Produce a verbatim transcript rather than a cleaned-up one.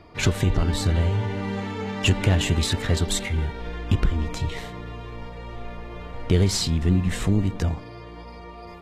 Chauffé par le soleil, je cache des secrets obscurs et primitifs. Des récits venus du fond des temps,